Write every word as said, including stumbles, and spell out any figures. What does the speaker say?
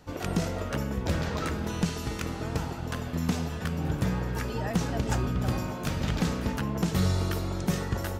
three hours kami dito.